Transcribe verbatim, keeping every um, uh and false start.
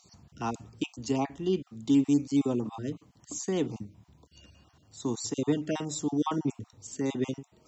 are exactly divisible by seven. So seven times one means seven.